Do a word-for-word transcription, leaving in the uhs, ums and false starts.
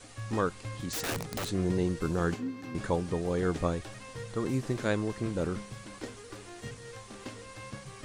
Mark, he said, using the name Bernard he called the lawyer by. Don't you think I am looking better?